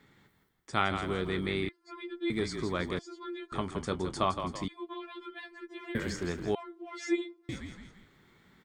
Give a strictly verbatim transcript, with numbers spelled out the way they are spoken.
times where they made niggas who I guess comfortable talking to you interested in war.